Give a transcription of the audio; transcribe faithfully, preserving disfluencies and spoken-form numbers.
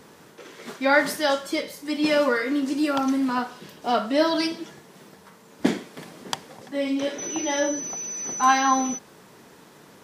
yard sale tips video or any video I'm in my uh, building, then you know I own